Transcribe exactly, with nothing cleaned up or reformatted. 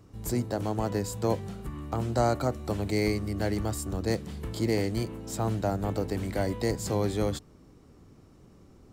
ついたままですとアンダーカットの原因になりますので、きれいにサンダーなどで磨いて掃除をして